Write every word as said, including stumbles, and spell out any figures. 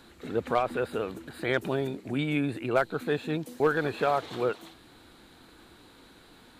the process of sampling. We use electrofishing. We're going to shock what